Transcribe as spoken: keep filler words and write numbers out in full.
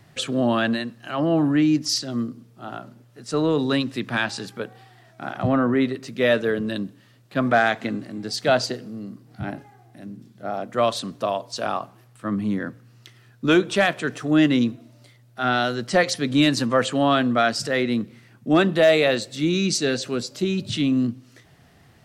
verse one, and I want to read some, uh, it's a little lengthy passage, but I want to read it together and then come back and, and discuss it and, uh, and uh, draw some thoughts out from here. Luke chapter twenty, uh, the text begins in verse one by stating, one day as Jesus was teaching